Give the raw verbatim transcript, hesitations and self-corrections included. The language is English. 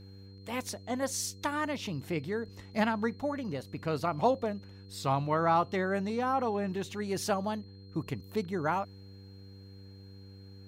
That's an astonishing figure, and I'm reporting this because I'm hoping somewhere out there in the auto industry is someone who can figure out